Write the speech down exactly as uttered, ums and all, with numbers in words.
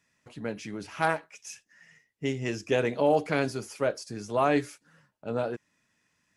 documentary was hacked. He is getting all kinds of threats to his life, and that